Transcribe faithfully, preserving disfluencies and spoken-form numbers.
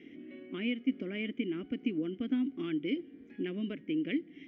ஆயிரத்தி தொள்ளாயிரத்தி நாற்பத்தி ஒன்பதாம் ஆண்டு நவம்பர் திங்கள்